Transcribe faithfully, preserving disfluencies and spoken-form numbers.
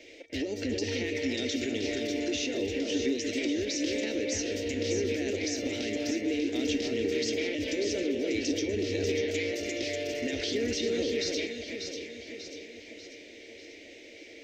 Welcome to Hack the Entrepreneur, the show which reveals the fears, habits, and inner battles behind big-name entrepreneurs and those on the way to joining them. Now here is your host.